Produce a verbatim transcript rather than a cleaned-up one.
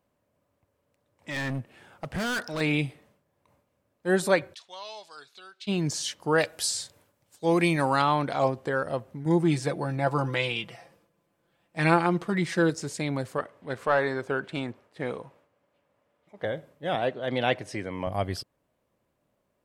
And apparently there's like twelve or thirteen scripts floating around out there of movies that were never made. And I'm pretty sure it's the same with Fr- with Friday the thirteenth, too. Okay. Yeah, I, I mean, I could see them, obviously.